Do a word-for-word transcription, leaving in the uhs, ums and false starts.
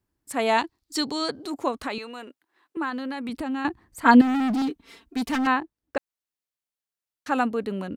साया जोबोद दुखुआव थायोमोन मानोना बिथाङा सानोमोन दि बिथाङा खालामबोदोंमोन।